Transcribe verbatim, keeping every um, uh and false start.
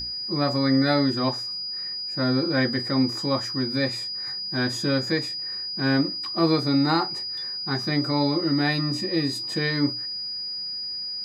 levelling those off so that they become flush with this uh, surface. Um, other than that, I think all that remains is to